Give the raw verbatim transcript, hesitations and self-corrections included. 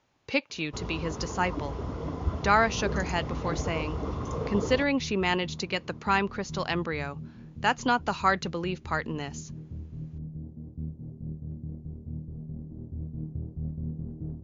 picked you to be his disciple." Dara shook her head before saying, "Considering she managed to get the prime crystal embryo, that's not the hard-to-believe part in this."